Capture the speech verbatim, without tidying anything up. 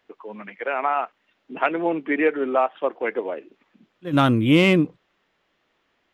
இருக்கும்னு நினைக்கிறேன். ஆனால் இந்த honeymoon period will last for quite a while. நான் ஏன்